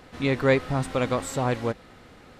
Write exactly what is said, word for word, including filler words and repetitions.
Yeah, great pass, but I got sideways.